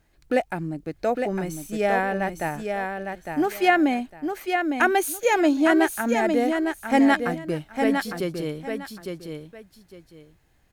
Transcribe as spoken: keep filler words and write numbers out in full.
kple amegbetɔƒome siaa la ta. Nufiame, nufiame, ame sia ame hiã na ame aɖe hena agbe ƒe dzidzedze.